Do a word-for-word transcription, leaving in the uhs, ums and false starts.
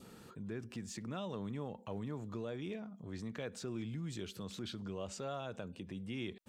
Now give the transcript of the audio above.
дает какие-то сигналы, у него, а у него в голове возникает целая иллюзия, что он слышит голоса, там какие-то идеи.